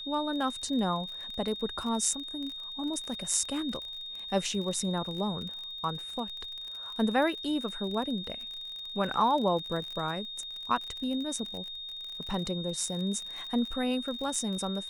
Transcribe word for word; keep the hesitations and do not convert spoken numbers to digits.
well enough to know that it would cause something almost like a scandal if she were seen out alone, on foot, on the very eve of her wedding day, when all well-bred brides ought to be invisible, repenting their sins and praying for blessings on the